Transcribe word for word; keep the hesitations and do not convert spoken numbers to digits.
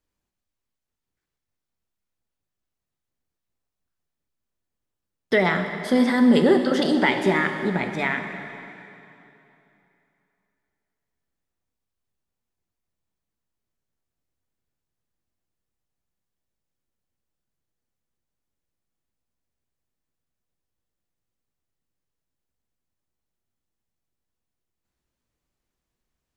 对啊，所以他每个都是一百加，一百加。